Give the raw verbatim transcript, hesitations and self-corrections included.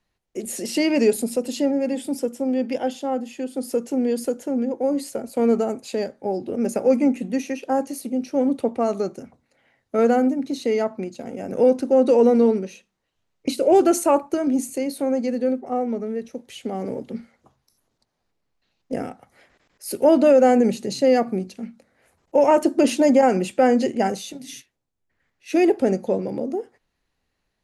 E, Şey veriyorsun, satış emri veriyorsun, satılmıyor, bir aşağı düşüyorsun, satılmıyor, satılmıyor. Oysa sonradan şey oldu. Mesela o günkü düşüş ertesi gün çoğunu toparladı. Öğrendim ki şey yapmayacaksın yani. O artık orada olan olmuş. İşte orada sattığım hisseyi sonra geri dönüp almadım ve çok pişman oldum. Ya s- orada öğrendim işte şey yapmayacağım. O artık başına gelmiş. Bence yani şimdi ş- şöyle panik olmamalı.